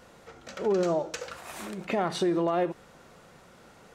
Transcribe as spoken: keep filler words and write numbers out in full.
Well, you can't see the label.